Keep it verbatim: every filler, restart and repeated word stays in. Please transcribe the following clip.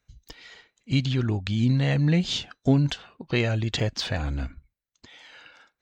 Ideologie nämlich und Realitätsferne.